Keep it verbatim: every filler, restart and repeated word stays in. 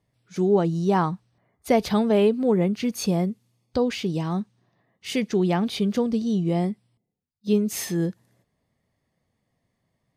如我一样，在成为牧人之前都是羊，是主羊群中的一员，因此